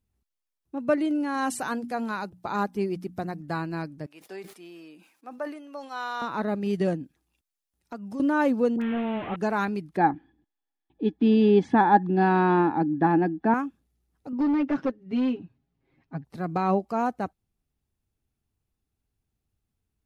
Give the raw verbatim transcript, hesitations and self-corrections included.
Mabalin nga saan ka nga agpaatiw iti panagdanag, dagito iti mabalin mo nga aramidon. Aggunay wenno agaramid ka. Iti saad nga agdanag ka, aggunay ka ketdi. Agtrabaho ka tap